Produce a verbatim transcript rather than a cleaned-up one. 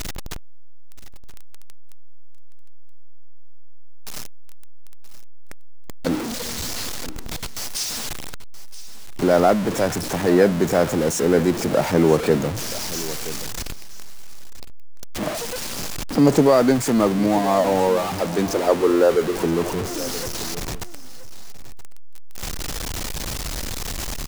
الألعاب بتاعت التحيات بتاعت الأسئلة دي بتبقى حلوة كده، لما تبقوا قاعدين في مجموعة وحابين تلعبوا اللعبة دي كلكم.